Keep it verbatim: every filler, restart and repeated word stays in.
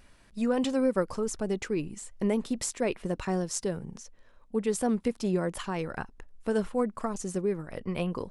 You enter the river close by the trees, and then keep straight for the pile of stones, which is some fifty yards higher up, for the ford crosses the river at an angle.